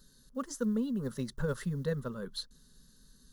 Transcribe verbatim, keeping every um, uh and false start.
What is the meaning of these perfumed envelopes?